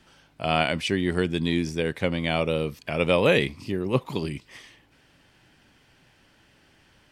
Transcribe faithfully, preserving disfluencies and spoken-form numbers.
Uh, I'm sure you heard the news they're coming out of out of L A here locally.